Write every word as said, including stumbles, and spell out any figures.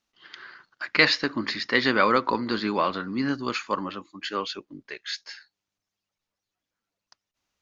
Aquesta consisteix a veure com desiguals en mida dues formes en funció del seu context.